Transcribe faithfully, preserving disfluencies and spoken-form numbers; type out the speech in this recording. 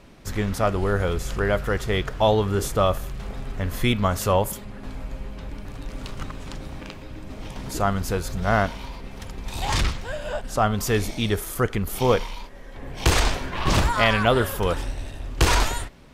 Let's get inside the warehouse right after I take all of this stuff and feed myself. Simon says that. Simon says eat a frickin' foot. And another foot.